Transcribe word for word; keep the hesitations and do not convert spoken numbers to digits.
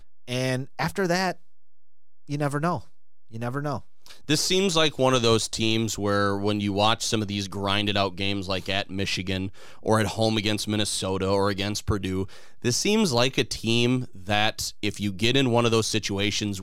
And after that, you never know. You never know. This seems like one of those teams where when you watch some of these grinded out games like at Michigan or at home against Minnesota or against Purdue, this seems like a team that if you get in one of those situations